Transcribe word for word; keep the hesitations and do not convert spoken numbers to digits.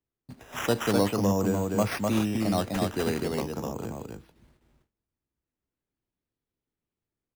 Such a locomotive must be an articulated locomotive.